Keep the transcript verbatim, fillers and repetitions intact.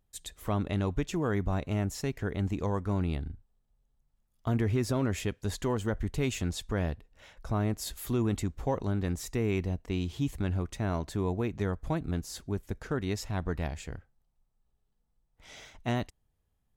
from an obituary by Ann Saker in the Oregonian. Under his ownership, the store's reputation spread. Clients flew into Portland and stayed at the Heathman Hotel to await their appointments with the courteous haberdasher. At